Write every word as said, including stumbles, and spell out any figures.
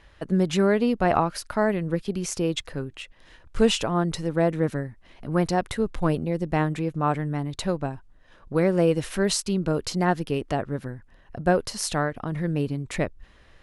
The majority by ox cart and rickety stagecoach pushed on to the Red River and went up to a point near the boundary of modern Manitoba, where lay the first steamboat to navigate that river, about to start on her maiden trip.